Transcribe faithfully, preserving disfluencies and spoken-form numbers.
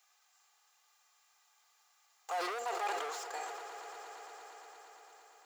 Полина Бордовская.